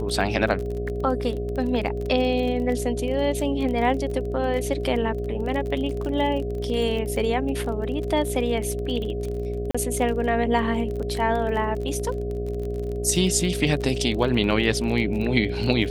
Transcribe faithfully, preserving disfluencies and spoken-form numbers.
usa en general? Ok, pues mira, eh, en el sentido de eso en general yo te puedo decir que la primera película que sería mi favorita sería Spirit. No sé si alguna vez las has escuchado o las has visto. Sí, sí, fíjate que igual mi novia es muy, muy, muy